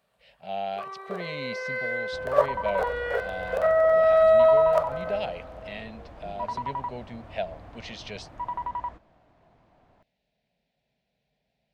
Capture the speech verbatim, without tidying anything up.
Uh, it's a pretty simple story about uh, what happens when you, go to, when you die. And uh, some people go to hell, which is just